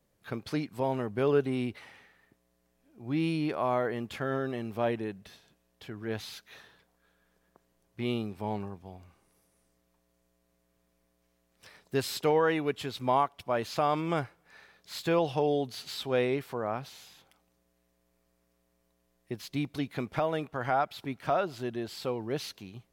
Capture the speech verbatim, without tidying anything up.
complete vulnerability, we are in turn invited to risk being vulnerable. This story, which is mocked by some, still holds sway for us. It's deeply compelling, perhaps, because it is so risky.